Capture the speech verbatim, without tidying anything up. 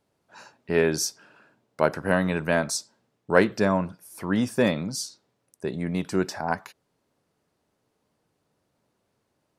is by preparing in advance, write down three things that you need to attack